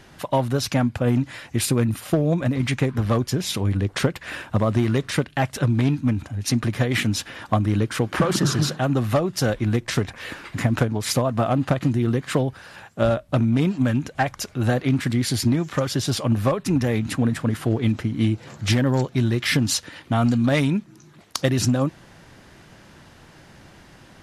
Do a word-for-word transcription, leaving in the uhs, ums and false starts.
of this campaign is to inform and educate the voters or electorate about the Electorate Act amendment and its implications on the electoral processes and the voter electorate. The campaign will start by unpacking the Electoral uh, Amendment Act that introduces new processes on voting day in twenty twenty-four N P E general elections. Now, in the main, it is known